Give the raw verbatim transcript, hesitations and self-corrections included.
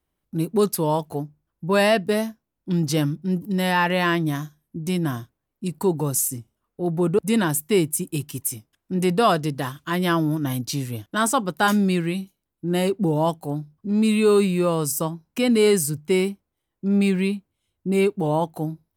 n'Ikpoto Ọkụ bụ ebe njem nlegharị anya dị na Ikogosi, obodo dị na steeti Ekiti, ndịda ọdịda anyanwụ Naịjirịa, na-asọpụta mmiri na-ekpo ọkụ mmiri oyi ọzọ nke na-ezute mmiri na-ekpo ọkụ